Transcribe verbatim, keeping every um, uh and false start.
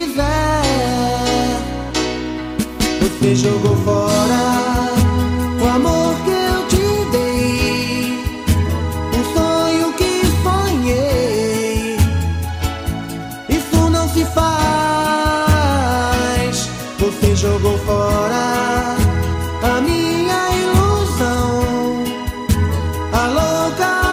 Você jogou fora o amor que eu te dei, um sonho que sonhei. Isso não se faz. Você jogou fora a minha ilusão, a louca